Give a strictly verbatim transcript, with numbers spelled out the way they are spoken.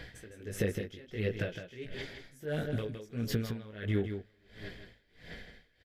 седемдесет и четири етаж три за Българско национално радио.